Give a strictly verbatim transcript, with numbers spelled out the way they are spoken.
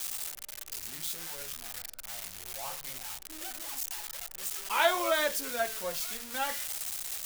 You say where's Mac? I am walking out. I will answer that question, Mac.